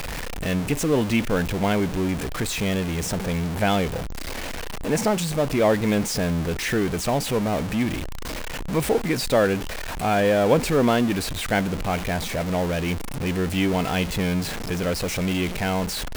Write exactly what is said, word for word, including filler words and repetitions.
and gets a little deeper into why we believe that Christianity is something valuable. And it's not just about the arguments and the truth, it's also about beauty. Before we get started, I uh, want to remind you to subscribe to the podcast if you haven't already. Leave a review on iTunes, visit our social media accounts,